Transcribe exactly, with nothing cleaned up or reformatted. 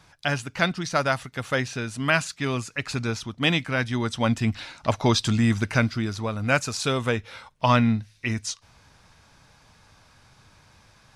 as the country South Africa faces mass skills exodus, with many graduates wanting, of course, to leave the country as well. And that's a survey on its